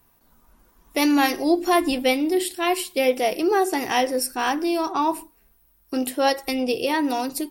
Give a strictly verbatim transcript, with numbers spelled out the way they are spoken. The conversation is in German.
Wenn mein Opa die Wände streicht, stellt er immer sein altes Radio auf und hört N D R neunzig